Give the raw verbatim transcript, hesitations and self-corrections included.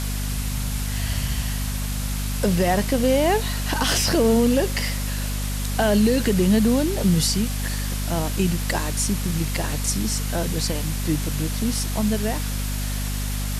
Werken weer, als gewoonlijk. Uh, leuke dingen doen, muziek, uh, educatie, publicaties. Uh, er zijn twee producties onderweg.